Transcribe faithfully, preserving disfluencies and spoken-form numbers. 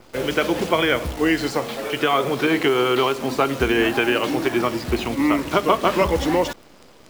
Mais t'as beaucoup parlé là. Oui, c'est ça. Tu t'es raconté que le responsable, il t'avait raconté des indiscrétions, tout mmh. ça. Toi, quand tu manges...